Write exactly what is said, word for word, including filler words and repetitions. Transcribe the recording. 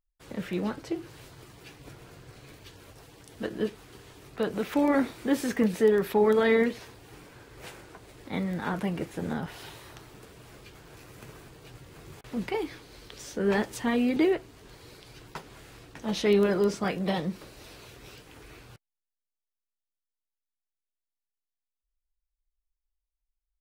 if you want to. But the but the four, this is considered four layers, and I think it's enough. Okay, so that's how you do it. I'll show you what it looks like done.